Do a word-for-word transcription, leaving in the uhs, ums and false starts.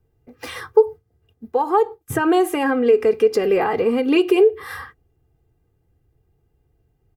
वो बहुत समय से हम लेकर के चले आ रहे हैं, लेकिन